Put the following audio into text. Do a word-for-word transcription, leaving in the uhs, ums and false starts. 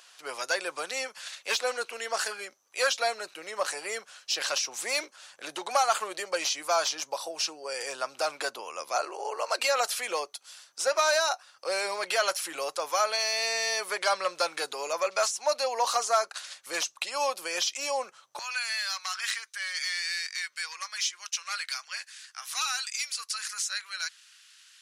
בוודאי לבנים, יש להם נתונים אחרים. יש להם נתונים אחרים שחשובים. לדוגמה, אנחנו יודעים בישיבה שיש בחור שהוא אה, למדן גדול, אבל הוא לא מגיע לתפילות. זה בעיה. אה, הוא מגיע לתפילות, אבל אה, וגם למדן גדול, אבל באסמודה הוא לא חזק, ויש בקיאות ויש עיון. כל אה, המערכת אה, אה, אה, בעולם הישיבות שונה לגמרי, אבל אם זאת צריך לסייג ולהגיד